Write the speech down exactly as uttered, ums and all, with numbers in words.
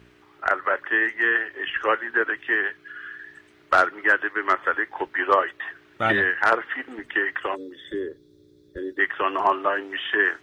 البته یه اشکالی داره که برمیگرده به مسئله کپی رایت. بله. که هر فیلمی که اکران میشه، یعنی اکران آنلاین میشه